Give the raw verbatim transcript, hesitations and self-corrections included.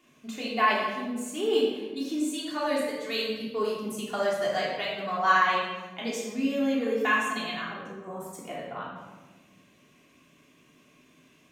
Trade that you can see. You can see colors that drain people. You can see colors that like bring them alive. And it's really, really fascinating. I would love to get it done.